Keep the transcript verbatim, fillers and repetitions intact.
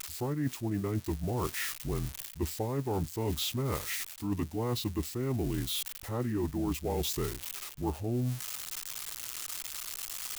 Friday twenty-ninth of March, when the five-armed thugs smashed through the glass of the family's patio doors whilst they were home.